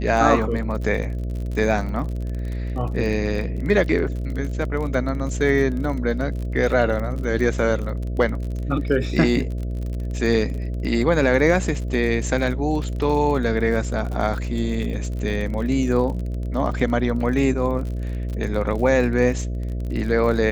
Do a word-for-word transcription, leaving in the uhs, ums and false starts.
Ya ah, ellos okay. mismos te, te dan, ¿no? Ah. Eh, mira que esa pregunta, no, no sé el nombre, ¿no? Qué raro, ¿no? Debería saberlo. Bueno. Okay. Y, sí, y bueno, le agregas este sal al gusto, le agregas a, a ají este, molido, ¿no? Ají amarillo molido, eh, lo revuelves y luego le,